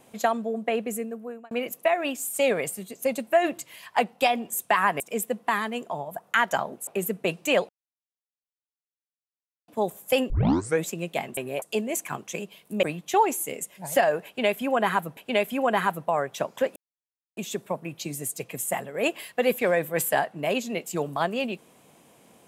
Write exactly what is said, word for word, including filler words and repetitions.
unborn babies in the womb. I mean, it's very serious. So to, so to vote against banning is the banning of adults is a big deal. People think voting against it in this country makes three choices. Right. So, you know, if you want to have a, you know, if you want to have a bar of chocolate, you should probably choose a stick of celery. But if you're over a certain age and it's your money and you